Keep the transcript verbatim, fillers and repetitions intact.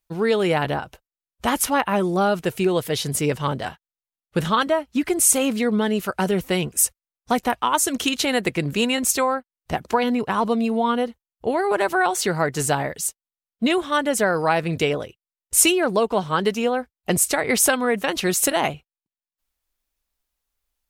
really add up. That's why I love the fuel efficiency of Honda. With Honda, you can save your money for other things, like that awesome keychain at the convenience store, that brand new album you wanted, or whatever else your heart desires. New Hondas are arriving daily. See your local Honda dealer and start your summer adventures today.